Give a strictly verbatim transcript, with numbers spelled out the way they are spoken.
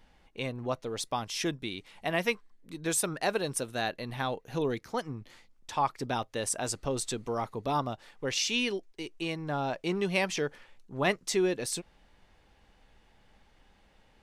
in what the response should be. And I think there's some evidence of that in how Hillary Clinton talked about this as opposed to Barack Obama, where she in uh, in New Hampshire went to it as soon